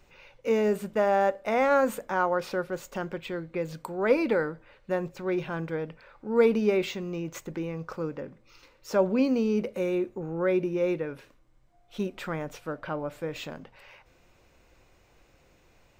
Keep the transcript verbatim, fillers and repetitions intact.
is that as our surface temperature gets greater than three hundred, radiation needs to be included. So we need a radiative heat transfer coefficient.